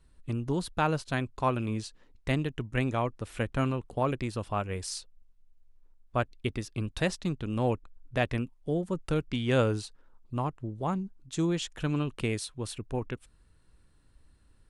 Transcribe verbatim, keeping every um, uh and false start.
in those Palestine colonies tended to bring out the fraternal qualities of our race. But it is interesting to note that in over thirty years, not one Jewish criminal case was reported.